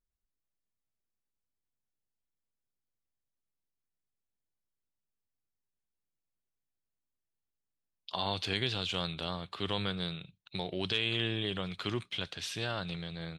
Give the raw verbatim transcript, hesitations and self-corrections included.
아, 되게 자주 한다. 그러면은 뭐 오 대일 이런 그룹 필라테스야? 아니면은